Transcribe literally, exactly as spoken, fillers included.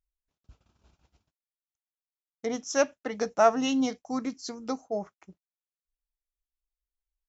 рецепт приготовления курицы в духовке